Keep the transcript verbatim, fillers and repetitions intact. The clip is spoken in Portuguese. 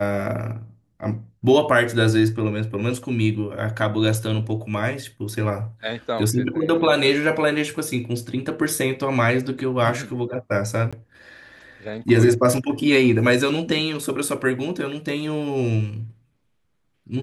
A boa parte das vezes, pelo menos, pelo menos comigo, acabo gastando um pouco mais, tipo, sei lá. É, então, Eu porque sempre, quando eu tem. planejo, eu já planejo, tipo assim, com uns trinta por cento a mais do que eu acho que eu vou gastar, sabe? Já E às vezes inclui. passa um pouquinho ainda, mas eu não tenho, sobre a sua pergunta, eu não tenho,